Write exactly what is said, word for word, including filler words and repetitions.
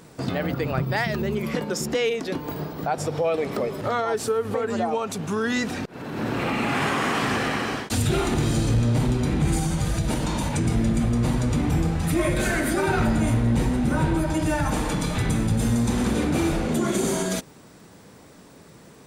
and everything like that, and then you hit the stage, and that's the boiling point. All right, so everybody, you want to breathe?